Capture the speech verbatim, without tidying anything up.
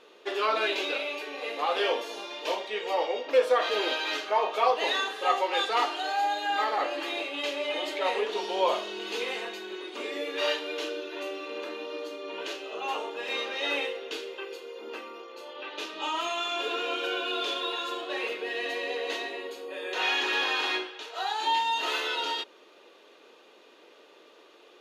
Melhor ainda. Valeu. Vamos que vamos. Vamos começar com Cal Calton pra começar. Maravilha. Música muito boa.